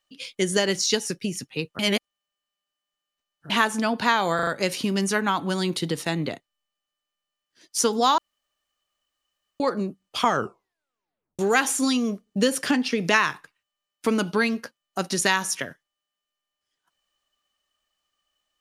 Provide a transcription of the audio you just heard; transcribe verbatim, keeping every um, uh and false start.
is that it's just a piece of paper. And it has no power if humans are not willing to defend it. So law is an important part of wrestling this country back from the brink of disaster.